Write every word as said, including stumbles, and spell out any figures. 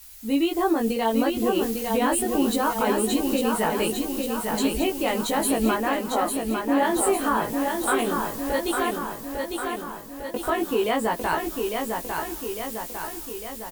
विविध मंदिरांमध्ये व्यासपूजा आयोजित केली जाते, जिथे त्यांच्या सन्मानार्थ फुलांचे हार आणि प्रतिकार प्रतिकार पण केल्या जातात केल्या जातात केल्या जातात केल्या जातात